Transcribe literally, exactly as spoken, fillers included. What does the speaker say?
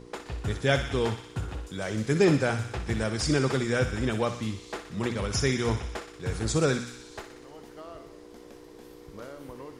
En este acto, la intendenta de la vecina localidad de Dinahuapi, Mónica Balseiro, la defensora del...